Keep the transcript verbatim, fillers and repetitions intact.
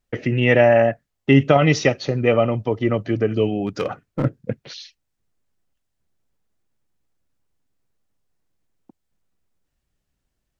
e finire che i toni si accendevano un pochino più del dovuto.